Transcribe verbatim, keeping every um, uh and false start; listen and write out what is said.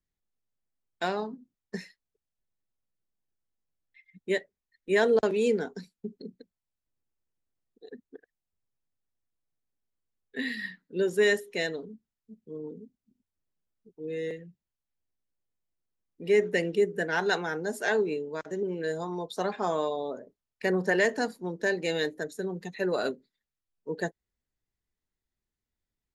اه. ي- يلا بينا. لزاز كانوا. مم. و- جدا جدا علق مع الناس قوي، وبعدين هم بصراحة كانوا ثلاثة في منتهى الجمال، تمثيلهم كان حلو قوي. وكانت